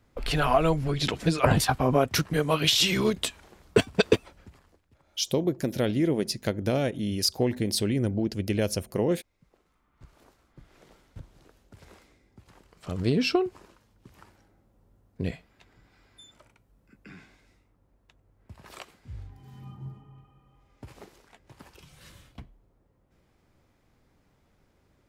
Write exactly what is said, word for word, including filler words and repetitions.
Keine Ahnung, wo ich das doch versammelt habe, aber tut mir immer richtig gut. Чтобы контролировать, когда и сколько инсулина будет выделяться в кровь. Waren wir hier schon? Nee.